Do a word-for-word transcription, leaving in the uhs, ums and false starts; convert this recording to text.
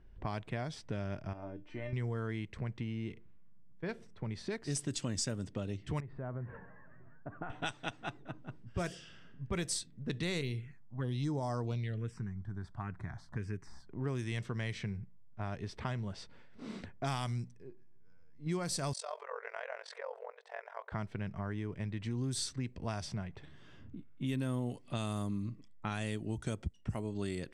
podcast, uh, uh, January twenty-fifth, twenty-sixth. It's the twenty-seventh, buddy. twenty-seventh. but but it's the day where you are when you're listening to this podcast, because it's really the information uh, is timeless. Um, U S El Salvador tonight on a scale of one to ten. How confident are you? And did you lose sleep last night? You know, um, I woke up probably at